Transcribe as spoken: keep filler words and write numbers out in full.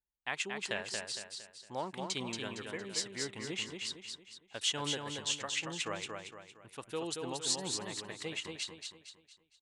Actual tests, long continued under very severe conditions, have shown that the construction is right and fulfills the most sanguine expectations.